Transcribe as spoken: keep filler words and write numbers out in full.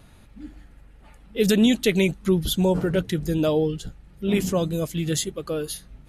If the new technique proves more productive than the old, leapfrogging of leadership occurs.